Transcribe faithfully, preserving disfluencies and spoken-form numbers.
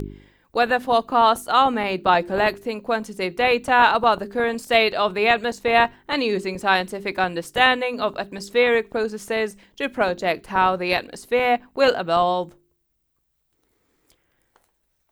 Weather forecasts are made by collecting quantitative data about the current state of the atmosphere and using scientific understanding of atmospheric processes to project how the atmosphere will evolve.